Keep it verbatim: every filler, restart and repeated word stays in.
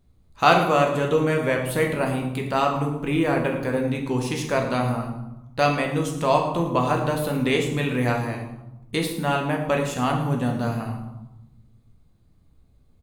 ਹਰ ਵਾਰ ਜਦੋਂ ਮੈਂ ਵੈੱਬਸਾਈਟ ਰਾਹੀਂ ਕਿਤਾਬ ਨੂੰ ਪ੍ਰੀ ਆਰਡਰ ਕਰਨ ਦੀ ਕੋਸ਼ਿਸ਼ ਕਰਦਾ ਹਾਂ, ਤਾਂ ਮੈਨੂੰ ਸਟਾਕ ਤੋਂ ਬਾਹਰ ਦਾ ਸੰਦੇਸ਼ ਮਿਲ ਰਿਹਾ ਹੈ। ਇਸ ਨਾਲ ਮੈਂ ਪਰੇਸ਼ਾਨ ਹੋ ਜਾਂਦਾ ਹਾਂ।